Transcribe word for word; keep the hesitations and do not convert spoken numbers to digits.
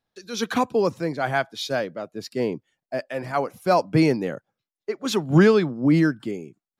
there's a couple of things I have to say about this game and, and how it felt being there. It was a really weird game.